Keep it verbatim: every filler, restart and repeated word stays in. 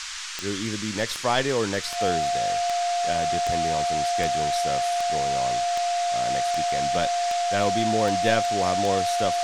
It'll either be next Friday or next Thursday, uh, depending on some scheduling stuff going on uh, next weekend. But that'll be more in depth. We'll have more stuff